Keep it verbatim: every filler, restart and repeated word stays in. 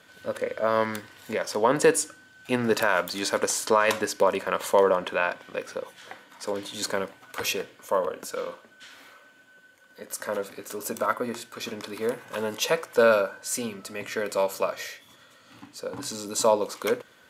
Okay, um, yeah, so once it's in the tabs, you just have to slide this body kind of forward onto that, like so. So once you just kind of push it forward, so it's kind of, it'll sit backwards, you just push it into here, and then check the seam to make sure it's all flush. So this is, this all looks good.